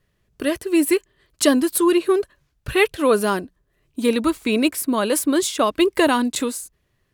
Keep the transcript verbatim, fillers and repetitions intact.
پرٛیتھ وز چندٕ ژوٗرِ ہُنٛد پھرٛٹھ روزان ییٚلہ بہٕ فینکس مالس منٛز شاپنگ کران چھس۔